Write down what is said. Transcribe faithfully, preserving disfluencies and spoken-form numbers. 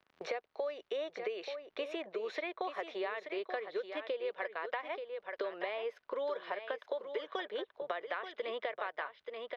जब कोई एक देश किसी दूसरे को हथियार देकर युद्ध के लिए भड़काता है तो मैं इस क्रूर हरकत को बिल्कुल भी बर्दाश्त नहीं कर पाता।